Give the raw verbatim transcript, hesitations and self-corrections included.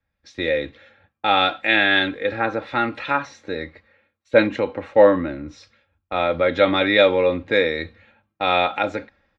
sixty-eight, uh, and it has a fantastic central performance uh, by Gianmaria Volonté uh, as a